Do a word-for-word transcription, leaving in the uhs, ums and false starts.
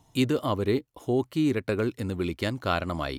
ഇത് അവരെ 'ഹോക്കി ഇരട്ടകൾ' എന്ന് വിളിക്കാൻ കാരണമായി.